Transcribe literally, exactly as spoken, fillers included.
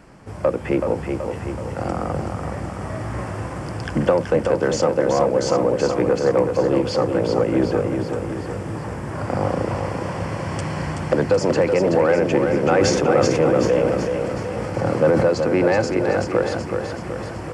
Other people, people, people. Um, don't think that there's something wrong with someone just because they don't believe something the way you do. Um, but it doesn't take any more energy to be nice to another human being uh, than it does to be nasty to that person.